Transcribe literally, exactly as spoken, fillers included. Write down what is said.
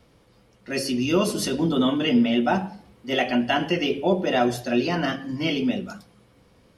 Recibió su segundo nombre, Melba, de la cantante de ópera australiana Nellie Melba.